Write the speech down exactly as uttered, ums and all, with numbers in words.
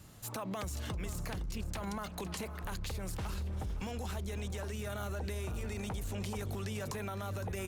Stubborns, miskati tamako, take actions. ah, Mungu hajanijalia another day ili nijifungie kulia tena another day.